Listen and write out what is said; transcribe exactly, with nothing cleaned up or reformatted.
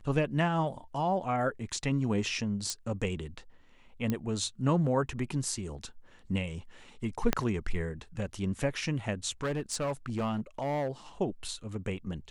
so that now all our extenuations abated, and it was no more to be concealed. Nay, it quickly appeared that the infection had spread itself beyond all hopes of abatement.